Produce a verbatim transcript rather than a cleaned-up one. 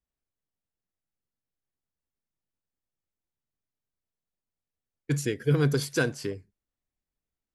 그치? 그러면 또 쉽지 않지.